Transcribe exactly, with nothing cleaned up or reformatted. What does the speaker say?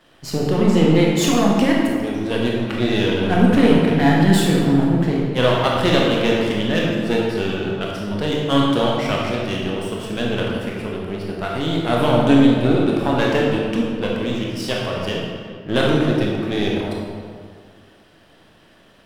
Ils sont autorisés, mais sur l'enquête... Mais vous avez bouclé... Euh... On a bouclé, ah, bien sûr, on a bouclé. Et alors, après la brigade criminelle, vous êtes, euh, Martine Monteil, un temps chargé des, des ressources humaines de la préfecture de police de Paris, avant en deux mille deux de prendre la tête de toute la police judiciaire parisienne. La boucle était bouclée entre